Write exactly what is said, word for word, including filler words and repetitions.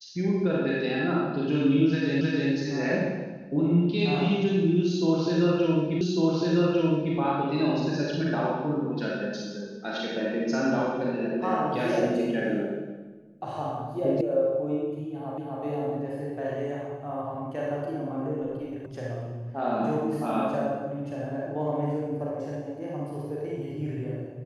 स्प्यूट कर देते हैं ना, तो जो न्यूज एजेंसीज है उनके भी हाँ जो न्यूज सोर्सेज और जो उनकी सोर्सेज और जो उनकी बात होती है ना, उससे सच में डाउटफुल हो जाता है चीजें। आज के टाइम पे इंसान डाउट करने लगता है हाँ क्या ये सही है क्या एक्चुअली, गलत। हाँ ये तो एक्चुअली कोई भी यहाँ पे यहाँ पे हमें जैसे पहले ह- अ, हम क्या था कि हमारे लोकल चैनल है, हाँ जो भी हाँ समाचार न्यूज़ चैनल है वो हमें जो इन्फॉर्मेशन देंगे हम सोचते थे यही रियल है।